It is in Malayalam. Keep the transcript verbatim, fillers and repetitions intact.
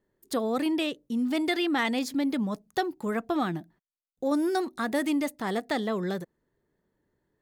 സ്റ്റോറിൻറെ ഇൻവെൻററി മാനേജ്മെന്റ് മൊത്തം കുഴപ്പമാണ്. ഒന്നും അതതിൻറെ സ്ഥലത്തല്ല ഉള്ളത്.